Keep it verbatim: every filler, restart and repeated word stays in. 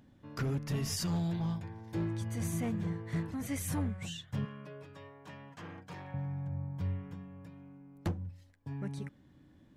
Côté sombre qui te saigne dans ses songes. Moi qui